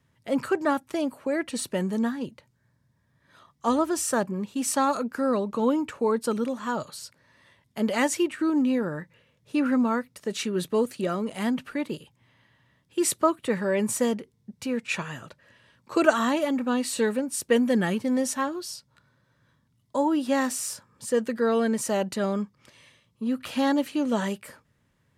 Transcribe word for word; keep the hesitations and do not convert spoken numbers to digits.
and could not think where to spend the night. All of a sudden he saw a girl going towards a little house, and as he drew nearer, he remarked that she was both young and pretty. He spoke to her and said, "Dear child, could I and my servants spend the night in this house?" "Oh, yes," said the girl in a sad tone. "You can if you like."